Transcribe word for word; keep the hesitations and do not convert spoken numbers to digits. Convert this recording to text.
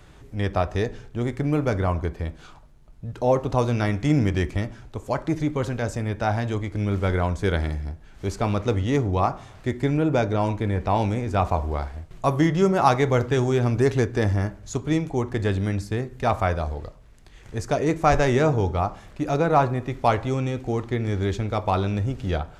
नेता थे जो कि क्रिमिनल बैकग्राउंड के थे। और दो हज़ार उन्नीस में देखें तो तैंतालीस परसेंट ऐसे नेता हैं जो कि क्रिमिनल बैकग्राउंड से रहे हैं। तो इसका मतलब ये हुआ कि क्रिमिनल बैकग्राउंड के नेताओं में इजाफा हुआ है। अब वीडियो में आगे बढ़ते हुए हम देख लेते हैं सुप्रीम कोर्ट के जजमेंट से क्या फ़ायदा होगा। इसका एक फ़ायदा यह होगा कि अगर राजनीतिक पार्टियों ने कोर्ट के निर्देशन का पालन नहीं किया